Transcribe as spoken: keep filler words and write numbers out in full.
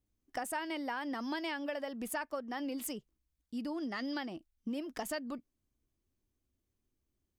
ಕಸನೆಲ್ಲ ನಮ್ಮನೆ ಅಂಗಳದಲ್ ಬಿಸಾಕೋದ್ನ ನಿಲ್ಸಿ. ಇದು ನನ್ ಮನೆ, ನಿಮ್ ಕಸದ್ ಬುಟ್